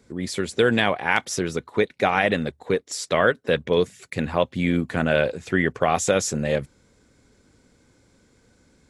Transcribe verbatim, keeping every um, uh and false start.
research. There are now apps. There's the Quit Guide and the Quit Start that both can help you kind of through your process, and they have